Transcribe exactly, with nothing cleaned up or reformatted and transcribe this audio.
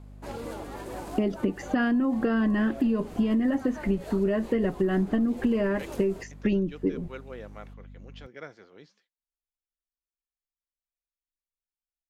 El texano gana y obtiene las escrituras de la planta nuclear de Springfield. Yo te vuelvo a llamar, Jorge. Muchas gracias, ¿oíste?